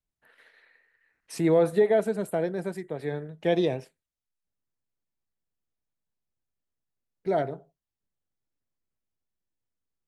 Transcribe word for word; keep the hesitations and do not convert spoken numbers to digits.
Si vos llegases a estar en esa situación, ¿qué harías? Claro,